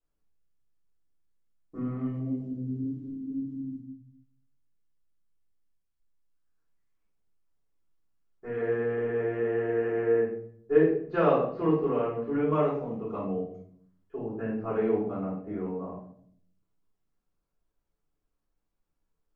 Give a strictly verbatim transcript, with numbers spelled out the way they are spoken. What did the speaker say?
うーん。えー、え、じゃあ、そろそろあの、フルマラソンとかも挑戦されようかなっていうような。